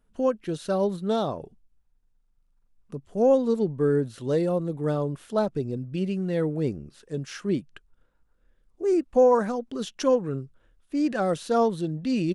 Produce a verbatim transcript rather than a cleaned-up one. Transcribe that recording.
Port yourselves now." The poor little birds lay on the ground flapping and beating their wings, and shrieked, "We poor helpless children, feed ourselves indeed,